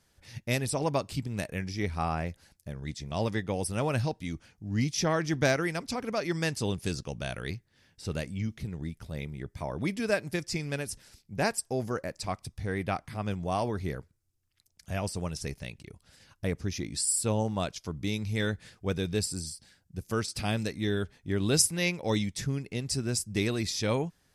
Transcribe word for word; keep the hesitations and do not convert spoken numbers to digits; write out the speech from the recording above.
And it's all about keeping that energy high and reaching all of your goals. And I want to help you recharge your battery. And I'm talking about your mental and physical battery so that you can reclaim your power. We do that in fifteen minutes. That's over at talk to perry dot com. And while we're here, I also want to say thank you. I appreciate you so much for being here, whether this is the first time that you're you're listening or you tune into this daily show.